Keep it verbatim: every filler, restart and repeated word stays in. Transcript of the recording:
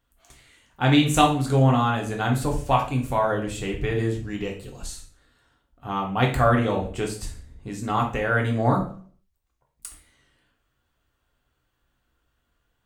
I mean, something's going on, as in I'm so fucking far out of shape. It is ridiculous. Uh, my cardio just is not there anymore.